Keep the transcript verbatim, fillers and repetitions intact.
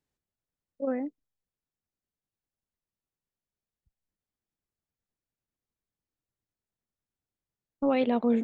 Ouais. Ouais, il a rejoint.